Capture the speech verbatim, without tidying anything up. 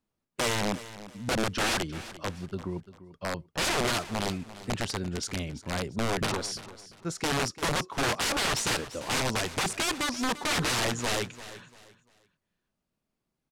and the majority of the group of people were not really interested in this game, right? We were just, this game was, it looked cool. I never said it though. I was like, this game does look cool, guys. Like,